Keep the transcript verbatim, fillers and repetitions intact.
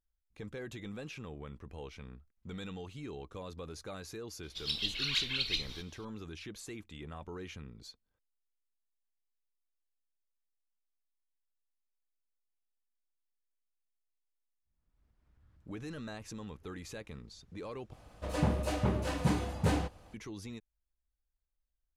Compared to conventional wind propulsion, the minimal heel caused by the SkySail system is insignificant in terms of the ship's safety and operations. Within a maximum of thirty seconds, the auto neutral zenith